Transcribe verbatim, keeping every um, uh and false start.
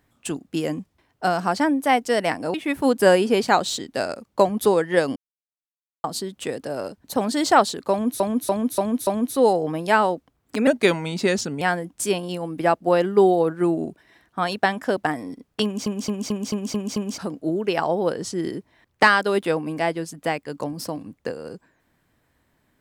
主编，呃，好像在这两个必须负责一些校史的工作任务。老师觉得从事校史工工工工工作，我们要有没有给我们一些什么样的建议？我们比较不会落入啊一般刻板印星星星星星星很无聊，或者是大家都会觉得我们应该就是在歌功颂德。